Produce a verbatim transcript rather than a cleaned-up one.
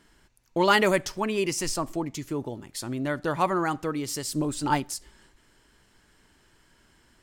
Orlando had twenty-eight assists on forty-two field goal makes. I mean, they're they're hovering around thirty assists most nights.